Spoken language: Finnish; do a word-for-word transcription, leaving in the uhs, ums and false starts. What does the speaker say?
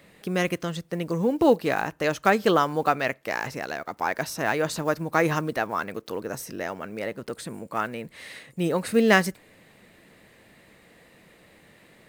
Merkit on sitten niin kuin humpuukia, että jos kaikilla on muka merkkejä siellä joka paikassa ja jos sä voit muka ihan mitä vaan niin kuin tulkita silleen oman mielikuvituksen mukaan, niin, niin onko millään sitten